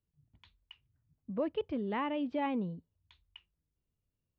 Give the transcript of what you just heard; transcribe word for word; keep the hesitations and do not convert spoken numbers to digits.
Bokitin Larai ja ne.